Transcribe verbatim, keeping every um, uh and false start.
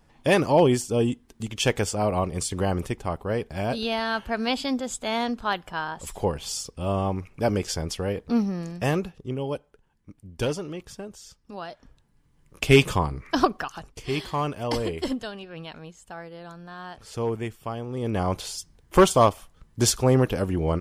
And always, uh, you, you can check us out on Instagram and TikTok, right? At yeah, Permission to Stand Podcast. Of course. Um, that makes sense, right? Mm-hmm. And you know what doesn't make sense? What? KCON. Oh, God. KCON L A. Don't even get me started on that. So they finally announced, first off, disclaimer to everyone,